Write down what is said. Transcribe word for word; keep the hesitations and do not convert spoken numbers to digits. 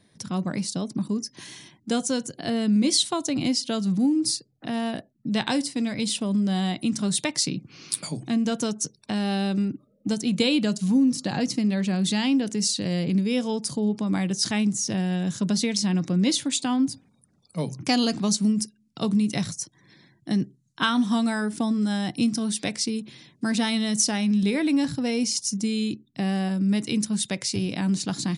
betrouwbaar is dat, maar goed. Dat het uh, misvatting is dat Wundt uh, de uitvinder is van uh, introspectie. Oh. En dat dat... Um, Dat idee dat Wundt de uitvinder zou zijn, dat is uh, in de wereld geholpen, maar dat schijnt uh, gebaseerd te zijn op een misverstand. Oh. Kennelijk was Wundt ook niet echt een aanhanger van uh, introspectie, maar zijn het zijn leerlingen geweest die uh, met introspectie aan de slag zijn